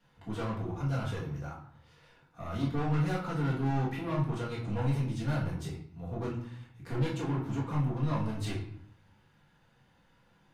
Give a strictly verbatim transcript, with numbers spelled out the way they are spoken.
보장을 보고 판단하셔야 됩니다. 아, 이 보험을 해약하더라도 필요한 보장에 구멍이 생기지는 않는지, 뭐 혹은 금액적으로 부족한 부분은 없는지